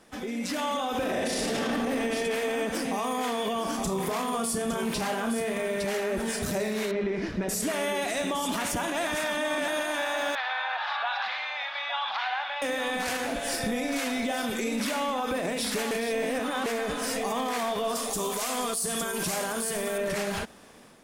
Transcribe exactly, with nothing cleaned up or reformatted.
ایجاب آقا تو واسه من کرمه، خیلی مثل امام حسنه. وقتی میام حرمه میگم اینجا بهشت منه، آقا تو واسه من کرمه.